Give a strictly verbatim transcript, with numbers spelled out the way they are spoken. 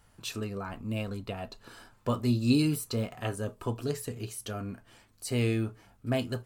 actually like nearly dead, but they used it as a publicity stunt to make the